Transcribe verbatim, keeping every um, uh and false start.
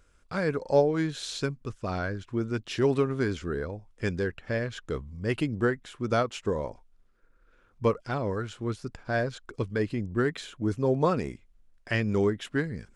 I had always sympathized with the children of Israel in their task of making bricks without straw. But ours was the task of making bricks with no money and no experience.